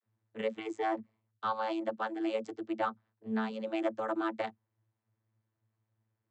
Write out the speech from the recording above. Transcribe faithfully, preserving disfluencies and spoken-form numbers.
Referee sir, அவன் இந்த பந்துல எச்சு துப்பிட்டான். நான் இனிமே இதை தொட மாட்டேன்.